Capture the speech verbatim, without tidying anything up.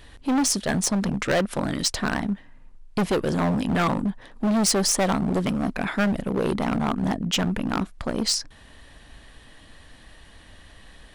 He must have done something dreadful in his time, if it was only known, when he was so set on living like a hermit away down on that jumping-off place.